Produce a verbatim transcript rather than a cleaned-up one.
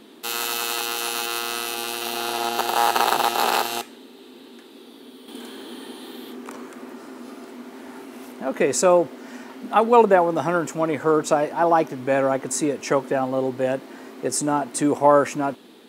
Okay, so I welded that with one hundred twenty hertz. I, I liked it better. I could see it choke down a little bit. It's not too harsh, not